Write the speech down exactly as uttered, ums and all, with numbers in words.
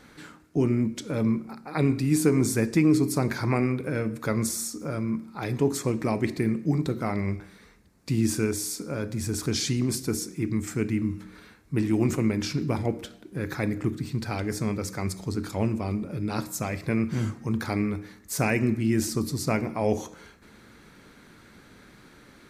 Und ähm, an diesem Setting sozusagen kann man äh, ganz ähm, eindrucksvoll, glaube ich, den Untergang dieses, äh, dieses Regimes, das eben für die Millionen von Menschen überhaupt äh, keine glücklichen Tage, sondern das ganz große Grauen waren, äh, nachzeichnen mhm. und kann zeigen, wie es sozusagen auch